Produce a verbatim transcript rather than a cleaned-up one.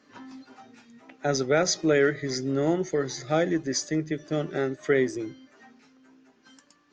As a bass player, he is known for his highly distinctive tone and phrasing.